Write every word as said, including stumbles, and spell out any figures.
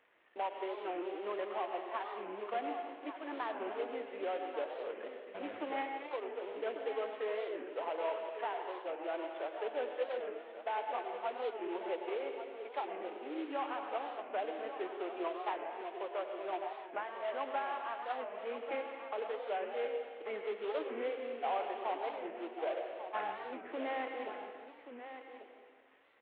ما به نون کامل تقسیم میکنیم میتونه مزایای زیادی داشته باشه. میتونه پروتئین داشته باشه، حالا کربوهیدرات یا نشاسته داشته باشه و ویتامین‌های محبه، ویتامین ای یا املاح مختلف مثل سدیم، کلسیم، پتاسیم، منیزیم و املاح دیگه‌ای که حالا به صورت ریزه درست روی این آرد کامل وجود داره. میتونه